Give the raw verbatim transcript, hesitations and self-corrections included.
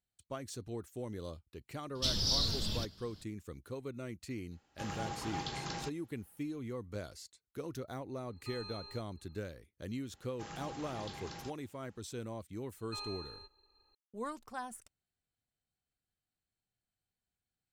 spike support formula to counteract harmful spike protein from COVID nineteen and vaccines, so you can feel your best. Go to out loud care dot com today and use code OUTLOUD for twenty-five percent off your first order. World-class